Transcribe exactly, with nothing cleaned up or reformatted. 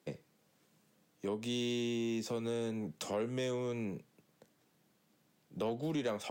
여기서는 덜 매운 너구리랑